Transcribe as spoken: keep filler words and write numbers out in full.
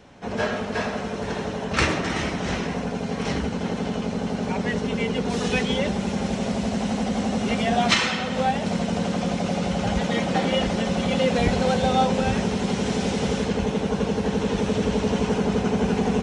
आप इसके नीचे मोटर लगी है, ये गेयर आपका लगा हुआ है, सामने बेल्ट लगी है, सेफ्टी के लिए बेल्ट कवर लगा हुआ है।